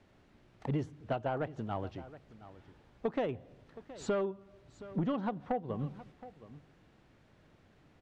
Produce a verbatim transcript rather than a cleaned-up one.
It is that direct analogy. Okay, so we don't have a problem